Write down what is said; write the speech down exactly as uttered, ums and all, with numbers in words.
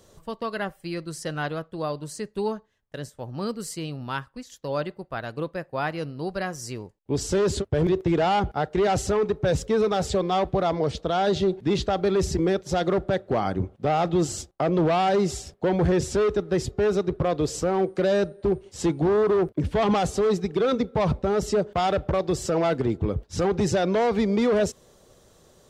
Fotografia do cenário atual do setor, transformando-se em um marco histórico para a agropecuária no Brasil. O censo permitirá a criação de pesquisa nacional por amostragem de estabelecimentos agropecuários, dados anuais como receita, despesa de produção, crédito, seguro, informações de grande importância para a produção agrícola. São dezenove mil